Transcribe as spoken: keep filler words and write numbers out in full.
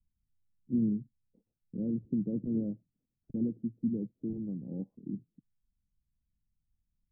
Mhm. Ja, das stimmt, da hat man ja relativ viele Optionen dann auch. Ich